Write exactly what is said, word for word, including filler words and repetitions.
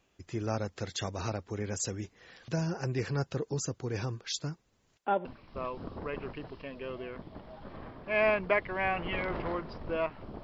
تی لاره تر چابهار پورې رسوي. دا اندېښنه تر اوسه پورې هم شته. So regular people can't go there. And back around here towards the